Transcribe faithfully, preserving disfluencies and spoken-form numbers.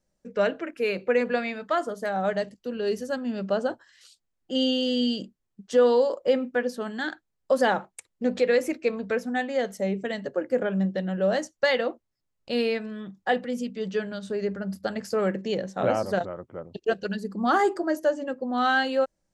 virtual, porque, por ejemplo, a mí me pasa, o sea, ahora que tú lo dices, a mí me pasa, y yo en persona, o sea, no quiero decir que mi personalidad sea diferente porque realmente no lo es, pero em, al principio yo no soy de pronto tan extrovertida, ¿sabes? O Claro, sea, claro, claro. de pronto no soy como, ay, ¿cómo estás? Sino como, ay, hola.